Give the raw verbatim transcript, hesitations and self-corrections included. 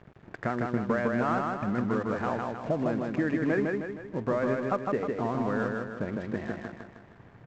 Congressman Brad Knott, a member of the House Homeland Security Committee, will provide an update on where things stand.